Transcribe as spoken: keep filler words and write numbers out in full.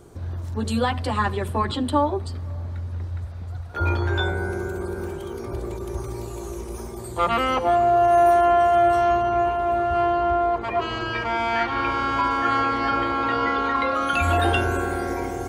Would you like to have your fortune told?